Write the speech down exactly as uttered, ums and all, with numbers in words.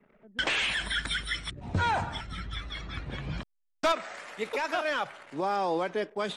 Sir ये क्या कर रहे हैं आप? वाह व्हाट ए क्वेश्चन।